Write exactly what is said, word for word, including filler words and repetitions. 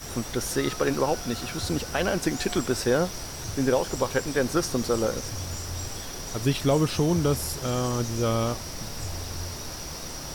Und das sehe ich bei denen überhaupt nicht. Ich wüsste nicht einen einzigen Titel bisher, den sie rausgebracht hätten, der ein System-Seller ist. Also ich glaube schon, dass äh, dieser